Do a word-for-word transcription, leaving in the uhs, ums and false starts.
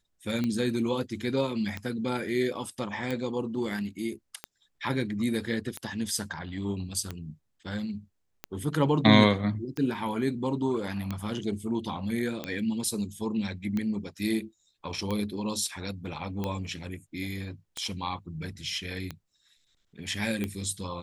فاهم؟ زي دلوقتي كده محتاج بقى ايه افطر حاجه برضو، يعني ايه حاجه جديده كده تفتح نفسك على اليوم مثلا. فاهم؟ والفكره برضو ان اه الحاجات اللي حواليك برضو يعني ما فيهاش غير فول وطعميه، يا اما مثلا الفرن هتجيب منه باتيه او شويه قرص حاجات بالعجوه مش عارف ايه، تشرب معاها كوبايه الشاي. مش عارف يا اسطى،